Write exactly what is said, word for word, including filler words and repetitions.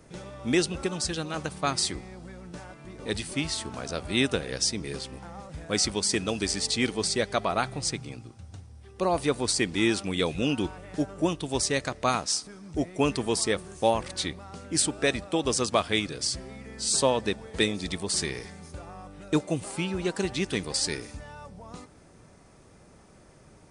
mesmo que não seja nada fácil. É difícil, mas a vida é assim mesmo. Mas se você não desistir, você acabará conseguindo. Prove a você mesmo e ao mundo o quanto você é capaz, o quanto você é forte e supere todas as barreiras. Só depende de você. Eu confio e acredito em você.